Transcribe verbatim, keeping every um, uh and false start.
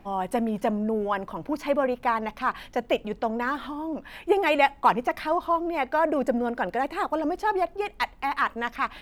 จะมีจำนวนของผู้ใช้บริการนะคะจะติดอยู่ตรงหน้าห้องยังไงเนี่ยก่อนที่จะเข้าห้องเนี่ยก็ดูจำนวนก่อนก็ได้ถ้าหากว่าเราไม่ชอบยัดเยียดอัดแออัดนะคะ